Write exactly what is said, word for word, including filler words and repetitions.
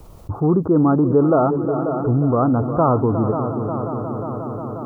ಹೂಡಿಕೆ ಮಾಡಿದ್ದೆಲ್ಲ ತುಂಬ ನಷ್ಟ ಆಗೋಗಿದೆ.